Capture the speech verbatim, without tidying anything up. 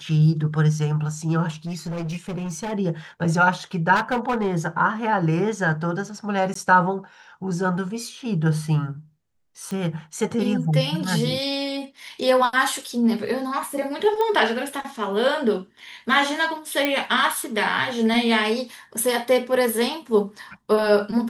partido, por exemplo, assim, eu acho que isso daí diferenciaria. Mas eu acho que da camponesa à realeza, todas as mulheres estavam usando vestido, assim. Você teria vontade? Entendi. E eu acho que, né, eu não teria muita vontade. Agora você está falando, imagina como seria a cidade, né? E aí você ia ter, por exemplo, ah, uma